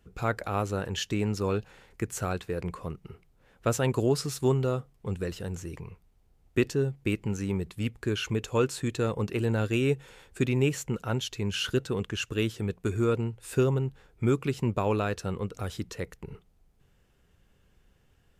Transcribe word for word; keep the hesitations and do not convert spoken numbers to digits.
Park Asa entstehen soll, gezahlt werden konnten. Was ein großes Wunder und welch ein Segen. Bitte beten Sie mit Wiebke Schmidt-Holzhüter und Elena Reh für die nächsten anstehenden Schritte und Gespräche mit Behörden, Firmen, möglichen Bauleitern und Architekten.